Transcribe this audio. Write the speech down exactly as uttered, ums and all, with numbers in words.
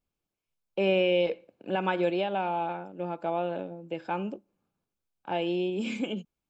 Eh, la mayoría la los acaba dejando ahí